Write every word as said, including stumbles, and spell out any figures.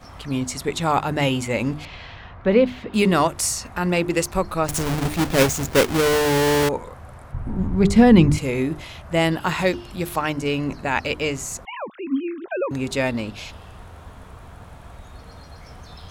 communities, which are amazing. But if you're not, and maybe this podcast is one of the few places that you're returning to, then I hope you're finding that it is your journey.